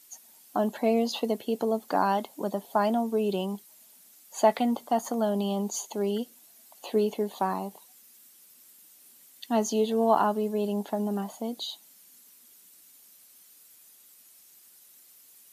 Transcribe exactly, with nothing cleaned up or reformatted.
on prayers for the people of God with a final reading, Second Thessalonians three, three through five. As usual, I'll be reading from the Message.